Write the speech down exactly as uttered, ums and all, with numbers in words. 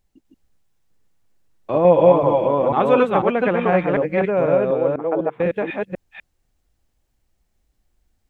اه اه اه اه انا عاوز اقول لك، بقول لك على حاجه، لو كده هو المحل فاتح